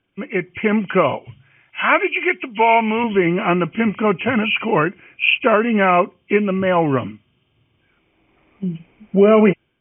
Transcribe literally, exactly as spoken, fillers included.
at PIMCO. How did you get the ball moving on the PIMCO tennis court starting out in the mailroom? Well, we